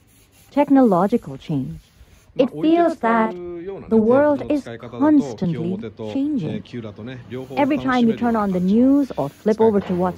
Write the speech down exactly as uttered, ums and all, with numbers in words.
technological change. It feels that the world is constantly changing. Every time you turn on the news or flip over to WhatsApp,